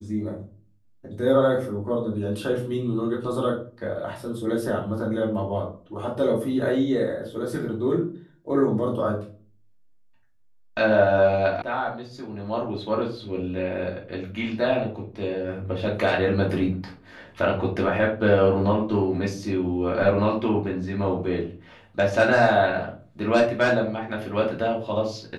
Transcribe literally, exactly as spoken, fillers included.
دي يعني. انت ايه رأيك في المقارنة دي؟ يعني انت شايف مين من وجهة نظرك احسن ثلاثي عامة لعب مع بعض؟ وحتى لو في اي ثلاثي غير دول قولهم برضو عادي. آه بتاع ميسي ونيمار وسواريز والجيل ده، انا كنت بشجع ريال مدريد. فانا كنت بحب رونالدو وميسي و... آه، رونالدو وبنزيما وبيل. بس انا دلوقتي بقى لما احنا في الوقت ده وخلاص